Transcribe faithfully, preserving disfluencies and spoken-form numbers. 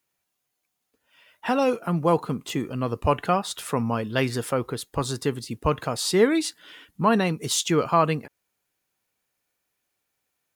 Hello and welcome to another podcast from my Laser Focus Positivity podcast series. My name is Stuart Harding.